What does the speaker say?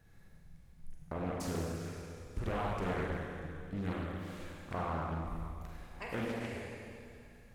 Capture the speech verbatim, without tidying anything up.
um, to put out there, you know, um, and